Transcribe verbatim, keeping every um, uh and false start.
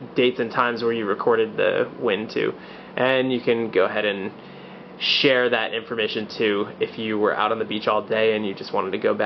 dates and times where you recorded the win to, and you can go ahead and share that information too if you were out on the beach all day and you just wanted to go back